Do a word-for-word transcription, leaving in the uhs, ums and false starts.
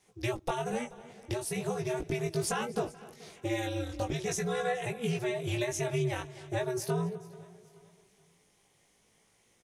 Dios Padre, Dios Hijo y Dios Espíritu Santo. El dos mil diecinueve en I F E, Iglesia Viña, Evanston.